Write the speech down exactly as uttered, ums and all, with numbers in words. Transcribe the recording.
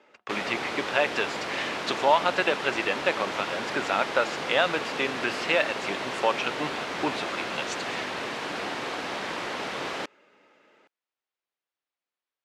Politik geprägt ist. Zuvor hatte der Präsident der Konferenz gesagt, dass er mit den bisher erzielten Fortschritten unzufrieden ist.